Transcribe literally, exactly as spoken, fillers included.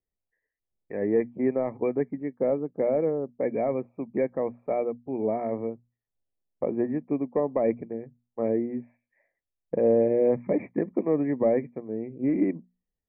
E aí aqui na rua daqui de casa, cara, pegava, subia a calçada, pulava, fazia de tudo com a bike, né? Mas é, faz tempo que eu não ando de bike também. E